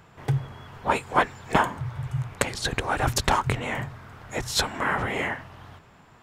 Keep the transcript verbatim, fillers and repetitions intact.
Wait, what? No. Okay, so do I have to talk in here? It's somewhere over here.